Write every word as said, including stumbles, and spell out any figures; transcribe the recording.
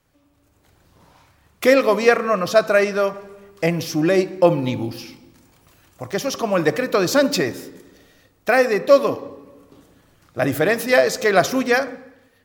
¿Qué el Gobierno nos ha traído en su ley ómnibus? Porque eso es como el decreto de Sánchez, trae de todo. La diferencia es que la suya